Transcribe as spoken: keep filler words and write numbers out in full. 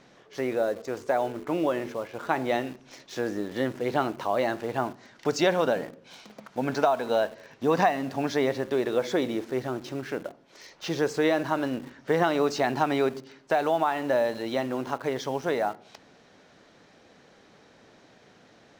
是一个就是在我们中国人说是汉奸，是人非常讨厌、非常不接受的人。我们知道这个犹太人同时也是对这个税吏非常轻视的。其实虽然他们非常有钱，他们有在罗马人的眼中他可以收税啊。